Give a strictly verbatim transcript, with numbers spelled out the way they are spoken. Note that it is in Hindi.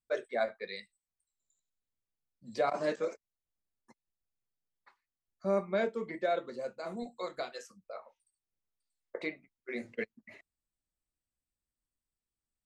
पर क्या करें, जान है तो। हाँ, मैं तो गिटार बजाता हूँ और गाने सुनता हूँ।